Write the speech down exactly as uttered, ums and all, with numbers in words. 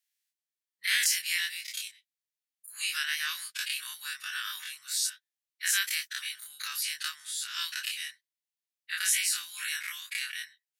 Näen sen vielä nytkin. Kuivana ja ohuttakin ohuempana auringossa ja sateettomien kuukausien tomussa hautakiven, joka seisoo hurjan rohkeuden